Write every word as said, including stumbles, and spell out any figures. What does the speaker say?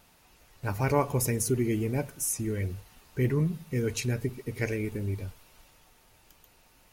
Nafarroako zainzuri gehienak zioen Perun edo Txinatik ekarri egiten dira.